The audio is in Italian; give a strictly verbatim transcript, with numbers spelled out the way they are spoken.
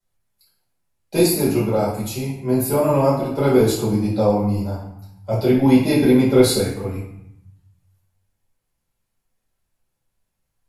Testi agiografici menzionano altri tre vescovi di Taormina, attribuiti ai primi tre secoli.